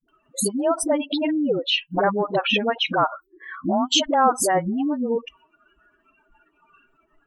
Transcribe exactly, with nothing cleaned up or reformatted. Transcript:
Сидел старик Кириллович, работавший в очках. Он считался одним из лучших.